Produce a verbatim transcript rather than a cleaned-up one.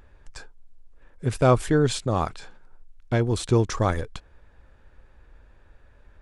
If thou fearest not, I will still try it.